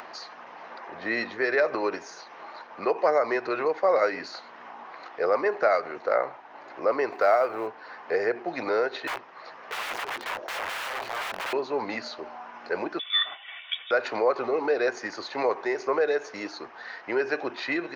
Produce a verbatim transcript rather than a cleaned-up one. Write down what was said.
de, de vereadores. No parlamento hoje eu vou falar isso. É lamentável, tá? Lamentável, é repugnante, é omisso. É muito... Timóteo não merece isso, os timotenses não merecem isso. E um executivo que